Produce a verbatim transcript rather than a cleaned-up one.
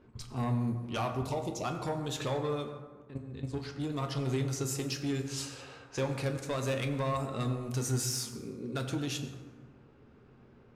Ähm, ja, worauf wird es ankommen? Ich glaube, in, in so Spielen, man hat schon gesehen, dass das Hinspiel sehr umkämpft war, sehr eng war. Ähm, das ist natürlich